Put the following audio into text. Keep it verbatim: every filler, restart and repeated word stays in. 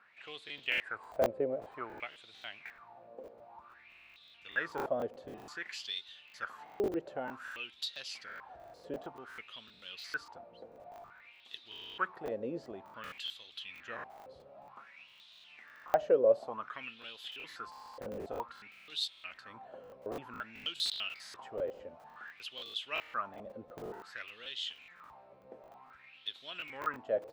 Cause the injector, sends too much fuel back to the tank. The Laser five two sixty is a full return flow tester suitable for common rail systems. It will quickly and easily point to faulty injectors. Pressure loss on a common rail fuel system can result in poor starting or even a no start situation, as well as rough running and poor acceleration. If one or more injectors